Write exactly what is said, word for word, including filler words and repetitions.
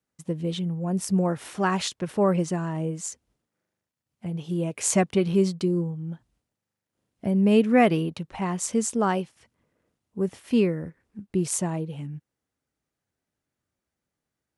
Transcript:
The vision once more flashed before his eyes, and he accepted his doom and made ready to pass his life with fear beside him.